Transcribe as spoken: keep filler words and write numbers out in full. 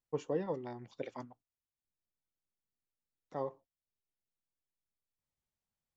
هو شوية ولا مختلف عنه؟ اه.